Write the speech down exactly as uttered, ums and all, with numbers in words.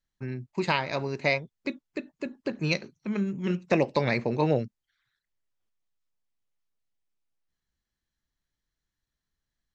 อืม ผู้ชายเอามือแทง อย่างเงี้ย แล้วมัน มันตลกตรงไหน ผมก็งง